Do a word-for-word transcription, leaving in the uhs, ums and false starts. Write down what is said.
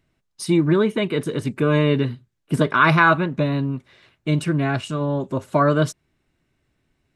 So you really think it's it's a good because like I haven't been international the farthest